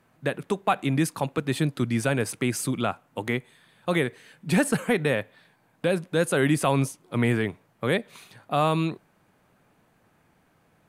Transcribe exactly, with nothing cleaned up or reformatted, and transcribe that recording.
that took part in this competition to design a spacesuit lah. Okay, okay, just right there, that that already sounds amazing. Okay, um,